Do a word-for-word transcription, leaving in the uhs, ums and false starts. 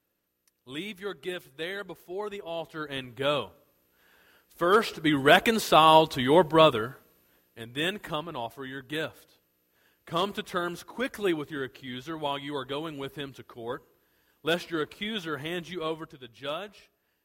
Leave your gift there before the altar and go. First be reconciled to your brother, and then come and offer your gift. Come to terms quickly with your accuser while you are going with him to court, lest your accuser hand you over to the judge,